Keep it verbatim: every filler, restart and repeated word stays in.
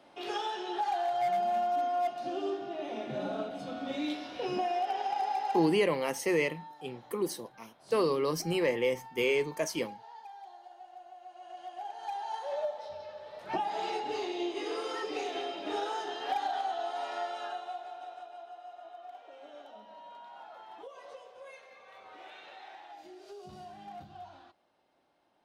Pudieron acceder incluso a todos los niveles de educación.